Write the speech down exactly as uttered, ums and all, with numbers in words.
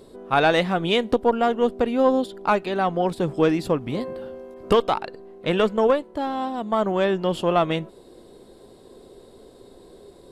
Al alejamiento por largos periodos, aquel amor se fue disolviendo. Total, en los noventa Manuel no solamente